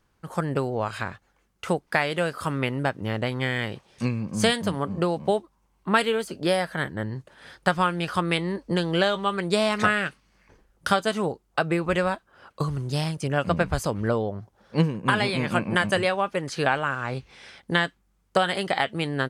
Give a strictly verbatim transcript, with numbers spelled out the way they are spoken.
คนดูอะค่ะถูกไกด์โดยคอมเมนต์แบบเนี้ยได้ง่ายเช่นสมมติดูปุ๊บไม่ได้รู้สึกแย่ขนาดนั้นแต่พอมีคอมเมนต์หนึ่งเริ่มว่ามันแย่มากเขาจะถูกอบิวไปด้วยว่าเออมันแย่จริงแล้วก็ไปผสมลงอะไรอย่างเงี้ยเขาน่าจะเรียกว่าเป็นเชื้อร้ายนะตอนนั้นเองกับแอดมินนะ